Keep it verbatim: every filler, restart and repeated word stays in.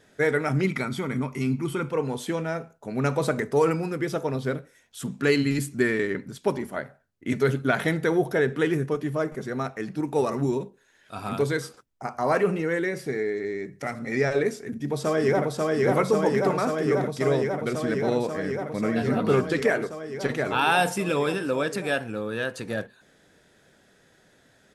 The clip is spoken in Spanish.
Debe tener unas mil canciones, ¿no? E incluso él promociona como una cosa que todo el mundo empieza a conocer, su playlist de, de Spotify. Y entonces la gente busca el playlist de Spotify que se llama El Turco Barbudo. Ajá. Entonces, a, a varios niveles eh, transmediales, el tipo sabe Sí, llegar. sabe Me llegar, falta un sabe poquito llegar, más, sabe que lo llegar, quiero sabe llegar, ver si sabe le llegar, puedo sabe eh, llegar, poner sabe una llegar, pero sabe llegar, chequéalo, sabe llegar, chequéalo. sabe Ah, llegar, sí, lo sabe voy, llegar. lo voy a chequear, lo voy a chequear.